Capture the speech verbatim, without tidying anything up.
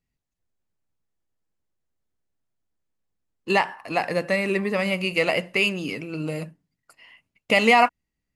لا لا، ده التاني الليمبي تمانية جيجا، لا التاني اللي كان ليه علاقة.